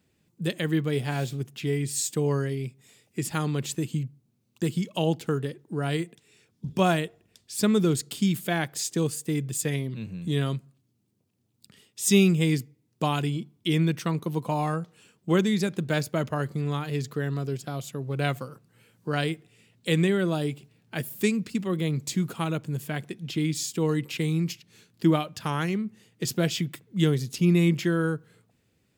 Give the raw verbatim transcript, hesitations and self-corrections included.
that everybody has with Jay's story is how much that he that he altered it, right? But some of those key facts still stayed the same, mm-hmm. you know. Seeing Hayes' body in the trunk of a car, whether he's at the Best Buy parking lot, his grandmother's house, or whatever, right? And they were like, I think people are getting too caught up in the fact that Jay's story changed throughout time, especially, you know, he's a teenager,